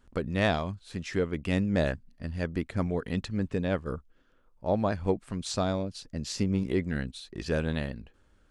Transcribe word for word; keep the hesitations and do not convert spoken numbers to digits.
But now, since you have again met and have become more intimate than ever, all my hope from silence and seeming ignorance is at an end.